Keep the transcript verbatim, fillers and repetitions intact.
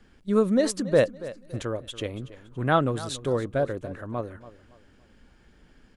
"You have missed a bit," interrupts Jane, who now knows the story better than her mother.